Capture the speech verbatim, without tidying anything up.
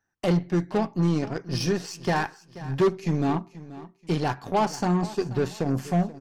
Elle peut contenir jusqu'à documents et la croissance de son fonds